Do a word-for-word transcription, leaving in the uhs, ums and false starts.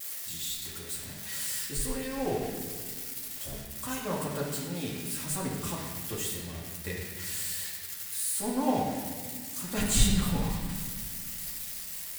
実施してください。でそれを北海道の形にハサミでカットしてもらって、その形の